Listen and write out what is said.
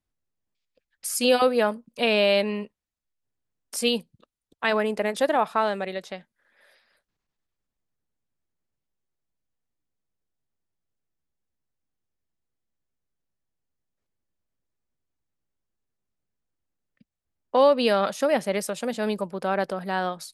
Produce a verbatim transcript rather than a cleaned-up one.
Sí, obvio. Em, sí, hay buen internet. Yo he trabajado en Bariloche. Obvio, yo voy a hacer eso. Yo me llevo mi computadora a todos lados.